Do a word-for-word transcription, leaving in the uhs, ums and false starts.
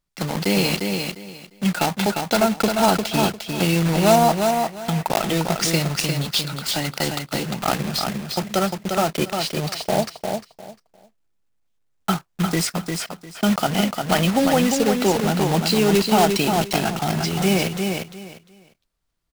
たので、なんかポットラックパーティーっていうのがなんか留学生向けに企画されたりとかいうのがありましたね。ポットラックパーティーしていますか？あ、なんですかですか。なんかね、まあ日本語にするとなんか持ち寄りパーティーみたいな感じで、